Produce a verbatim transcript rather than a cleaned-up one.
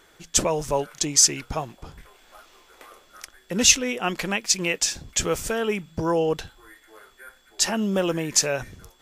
twelve volt D C pump. Initially I'm connecting it to a fairly broad ten millimeter